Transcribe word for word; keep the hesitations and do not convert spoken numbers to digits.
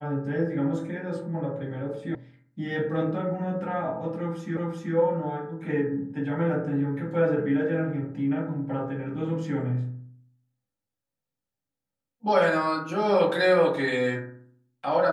Entonces, digamos que esa es como la primera opción. Y de pronto alguna otra, otra opción, opción o algo que te llame la atención que pueda servir allá en Argentina como para tener dos opciones. Bueno, yo creo que ahora